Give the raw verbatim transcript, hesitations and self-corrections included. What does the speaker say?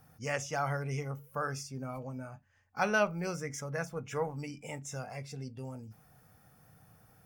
Yes, y'all heard it here first. You know, I wanna. I love music, so that's what drove me into actually doing